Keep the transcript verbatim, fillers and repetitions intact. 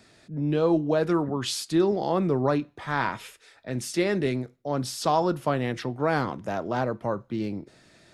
know whether we're still on the right path and standing on solid financial ground, that latter part being